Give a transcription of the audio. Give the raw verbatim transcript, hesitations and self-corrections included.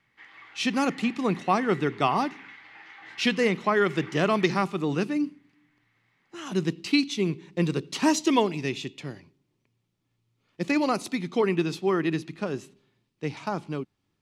Should not a people inquire of their God? Should they inquire of the dead on behalf of the living? Ah, to the teaching and to the testimony they should turn. If they will not speak according to this word, it is because they have no